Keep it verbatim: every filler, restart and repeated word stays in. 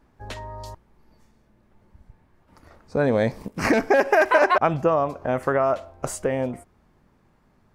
So anyway, I'm dumb and I forgot a stand.